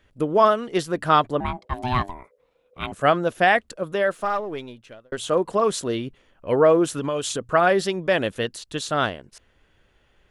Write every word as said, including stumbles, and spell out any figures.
The one is the complement of the other, and from the fact of their following each other so closely arose the most surprising benefits to science.